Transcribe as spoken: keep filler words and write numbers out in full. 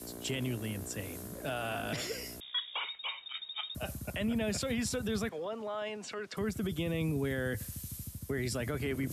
It's genuinely insane. Uh, and, you know, so he's so there's like one line sort of towards the beginning where where he's like, okay, we